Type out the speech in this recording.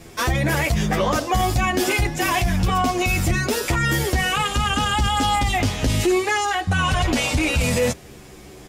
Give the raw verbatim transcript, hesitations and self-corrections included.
ไอ้นายโปรดมองกันที่ใจมองให้ถึงข้างในถึงหน้าตาไม่ดี